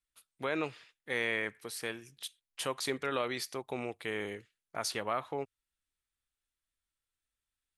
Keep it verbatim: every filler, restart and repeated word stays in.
Bueno, eh, pues el Ch- Chuck siempre lo ha visto como que hacia abajo.